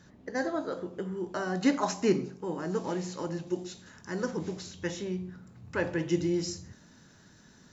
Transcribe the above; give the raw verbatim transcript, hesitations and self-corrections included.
Another one, uh, who, who, uh, Jane Austen. Oh, I love all these all these books. I love her books, especially Pride and Prejudice.